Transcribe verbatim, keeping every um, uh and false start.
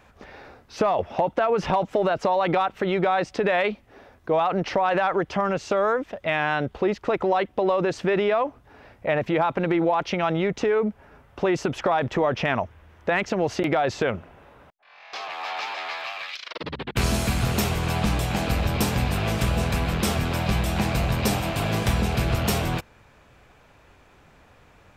So, hope that was helpful. That's all I got for you guys today. Go out and try that return a serve, and please click like below this video. And if you happen to be watching on YouTube, please subscribe to our channel. Thanks, and we'll see you guys soon.